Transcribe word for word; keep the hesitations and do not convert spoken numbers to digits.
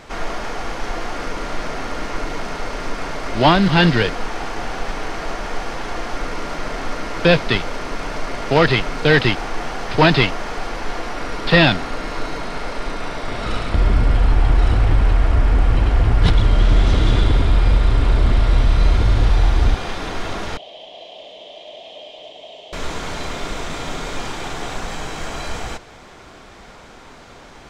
one hundred. fifty, forty, thirty, twenty, ten.